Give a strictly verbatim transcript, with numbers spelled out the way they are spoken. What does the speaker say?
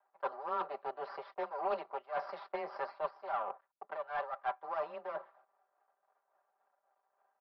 Então, no âmbito do Sistema Único de Assistência Social, o plenário acatou ainda